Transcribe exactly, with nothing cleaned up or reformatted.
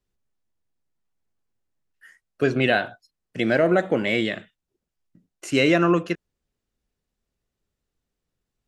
Pues mira, primero habla con ella. Si ella no lo quiere,